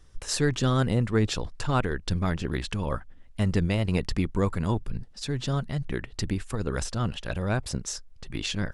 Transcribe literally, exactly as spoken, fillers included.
Sir John and Rachel tottered to Marjorie's door, and demanding it to be broken open, Sir John entered to be further astonished at her absence, to be sure.